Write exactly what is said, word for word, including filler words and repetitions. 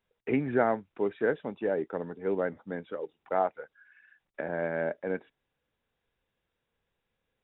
eenzaam proces. Want ja, je kan er met heel weinig mensen over praten. Uh, en het